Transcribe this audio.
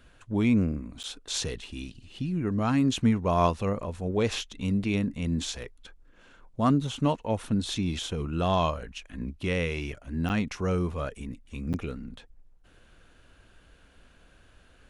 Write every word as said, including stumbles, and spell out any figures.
"Wings," said he. "He reminds me rather of a West Indian insect. One does not often see so large and gay a night rover in England."